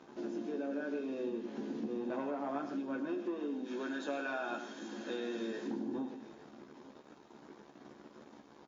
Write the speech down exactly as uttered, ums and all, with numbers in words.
Así que la verdad que eh, las obras avanzan igualmente y bueno, eso habla eh,